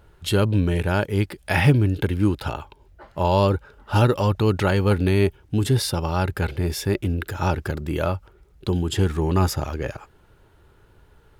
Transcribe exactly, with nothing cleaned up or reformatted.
جب میرا ایک اہم انٹرویو تھا اور ہر آٹو ڈرائیور نے مجھے سوار کرنے سے انکار کر دیا تو مجھے رونا سا آ گیا۔